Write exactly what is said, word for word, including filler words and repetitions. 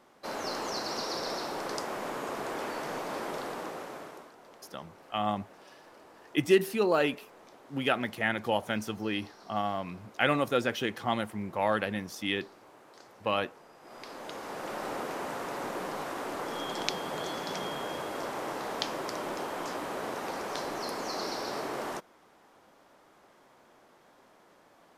Um, it did feel like we got mechanical offensively. Um, I don't know if that was actually a comment from guard. I didn't see it, but